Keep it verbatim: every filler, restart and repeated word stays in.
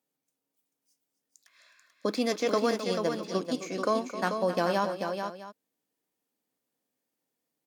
我听了这个问题，忍不住一鞠躬，然后摇摇摇摇摇。